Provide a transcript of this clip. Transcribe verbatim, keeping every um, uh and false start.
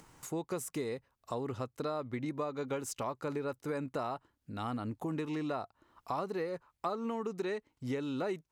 ಫೋಕಸ್ಗೆ ಅವ್ರ್ ಹತ್ರ ಬಿಡಿಭಾಗಗಳ್ ಸ್ಟಾಕಲ್ಲಿರತ್ವೆ ಅಂತ ನಾನ್ ಅನ್ಕೊಂಡಿರ್ಲಿಲ್ಲ, ಆದ್ರೆ ಅಲ್ಲ್ ನೋಡುದ್ರೆ ಎಲ್ಲ ಇತ್ತು.